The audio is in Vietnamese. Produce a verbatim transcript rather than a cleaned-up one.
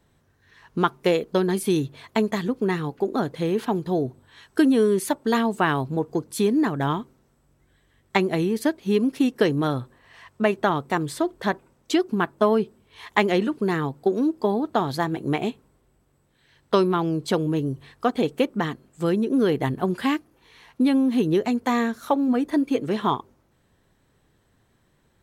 Mặc kệ tôi nói gì, anh ta lúc nào cũng ở thế phòng thủ, cứ như sắp lao vào một cuộc chiến nào đó. Anh ấy rất hiếm khi cởi mở, bày tỏ cảm xúc thật trước mặt tôi. Anh ấy lúc nào cũng cố tỏ ra mạnh mẽ. Tôi mong chồng mình có thể kết bạn với những người đàn ông khác, nhưng hình như anh ta không mấy thân thiện với họ.